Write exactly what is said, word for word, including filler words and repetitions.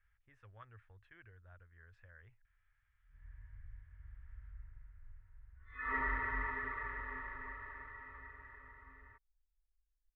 He's a wonderful tutor, that of yours, Harry.